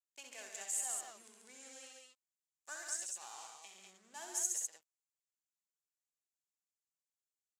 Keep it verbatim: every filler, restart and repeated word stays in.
Think of just so you really, first of all, and most of